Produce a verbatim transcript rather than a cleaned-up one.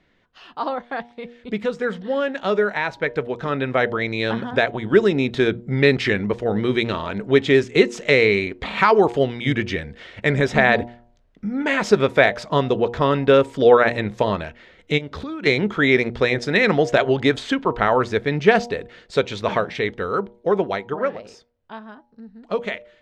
All right. Because there's one other aspect of Wakandan vibranium uh-huh. that we really need to mention before moving on, which is it's a powerful mutagen and has had mm-hmm. massive effects on the Wakanda flora and fauna, including creating plants and animals that will give superpowers if ingested, such as the heart-shaped herb or the white gorillas. Right. Uh-huh. Mm-hmm. Okay,